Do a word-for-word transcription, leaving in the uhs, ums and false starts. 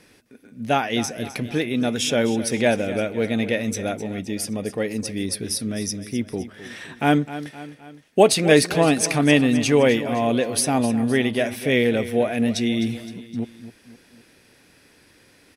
that is a completely another show altogether, but we're going to get into that when we do some other great interviews with some amazing people. Um, watching those clients come in and enjoy our little salon and really get a feel of what energy